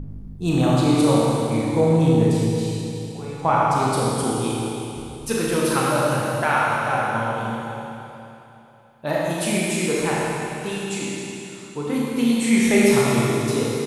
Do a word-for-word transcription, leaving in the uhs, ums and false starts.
疫苗接种与供应的情形，规划接种作业，这个就藏了很大很大的猫腻。来一句一句的看，第一句，我对第一句非常有意见。